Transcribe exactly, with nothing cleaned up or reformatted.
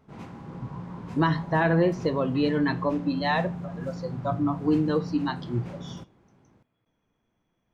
Más tarde se volvieron a compilar para los entornos Windows y Macintosh.